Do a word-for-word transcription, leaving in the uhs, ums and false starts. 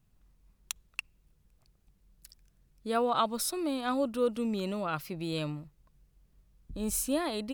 Yɛwɔ abosome ahodoɔ dumienu wɔ afe biara mu. Nsia a edi